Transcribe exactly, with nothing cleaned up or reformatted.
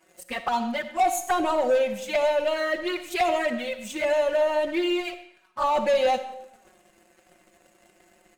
Hezké panny postanou i v želeni, v želeni, v želeni, aby je